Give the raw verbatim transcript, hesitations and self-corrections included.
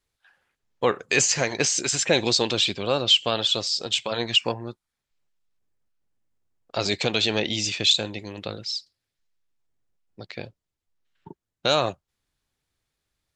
Oder ist kein, ist, es ist kein großer Unterschied, oder? Das Spanisch, das in Spanien gesprochen wird. Also ihr könnt euch immer easy verständigen und alles. Okay. Ja,